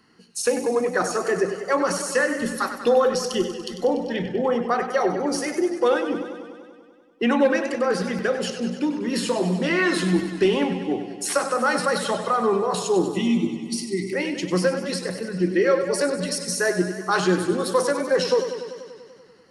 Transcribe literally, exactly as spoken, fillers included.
sem comunicação, quer dizer, é uma série de fatores que, que contribuem para que alguns entrem em pânico. E no momento que nós lidamos com tudo isso ao mesmo tempo, Satanás vai soprar no nosso ouvido: crente, você não disse que é filho de Deus, você não disse que segue a Jesus, você não deixou